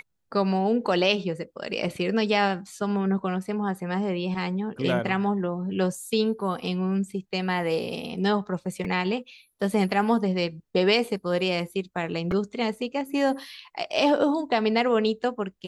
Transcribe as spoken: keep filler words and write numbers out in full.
como un colegio, se podría decir, ¿no? Ya somos, nos conocemos hace más de diez años, Claro. entramos los, los cinco en un sistema de nuevos profesionales, entonces entramos desde bebé, se podría decir, para la industria, así que ha sido, es, es un caminar bonito porque